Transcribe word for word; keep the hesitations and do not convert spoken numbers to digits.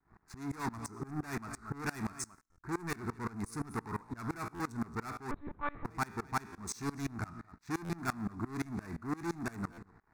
水行松、雲来松、空来松、クーメルところに住むところ、櫓工事のブラ工事、パイプパイプの修林岩、修林岩のグーリンダイ、グーリンダイの